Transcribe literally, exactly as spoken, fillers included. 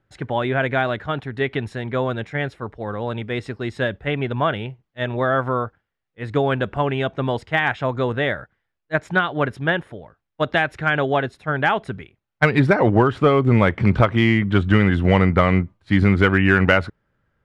basketball, you had a guy like Hunter Dickinson go in the transfer portal, and he basically said, pay me the money, and wherever is going to pony up the most cash, I'll go there. That's not what it's meant for, but that's kind of what it's turned out to be. I mean, is that worse, though, than like Kentucky just doing these one-and-done seasons every year in basketball?